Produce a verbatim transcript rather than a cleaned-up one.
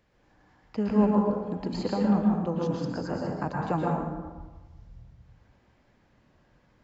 Ты робот, но ты все равно должен сказать Артему.